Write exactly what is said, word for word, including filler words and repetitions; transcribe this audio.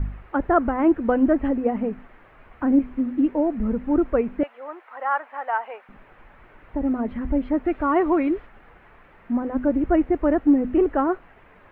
आता बँक बंद झाली आहे आणि सीईओ भरपूर पैसे घेऊन फरार झाला आहे. तर माझ्या पैशाचे काय होईल? मला कधी पैसे परत मिळतील का?